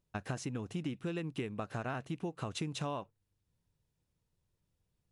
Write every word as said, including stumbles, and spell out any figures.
คาสิโนที่ดีเพื่อเล่นเกมบาคาร่าที่พวกเขาชื่นชอบ